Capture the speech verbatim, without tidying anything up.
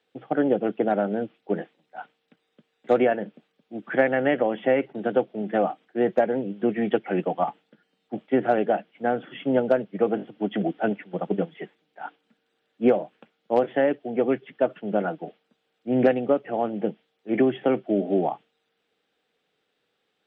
서른여덟 개 나라는 집권했습니다. 러리아는 우크라이나 내 러시아의 군사적 공세와 그에 따른 인도주의적 결과가 국제사회가 지난 수십 년간 유럽에서 보지 못한 규모라고 명시했습니다. 이어 러시아의 공격을 즉각 중단하고 민간인과 병원 등 의료시설 보호와